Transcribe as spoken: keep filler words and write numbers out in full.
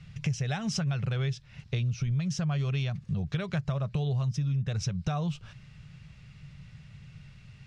que se lanzan al revés, en su inmensa mayoría, no creo que hasta ahora todos han sido interceptados.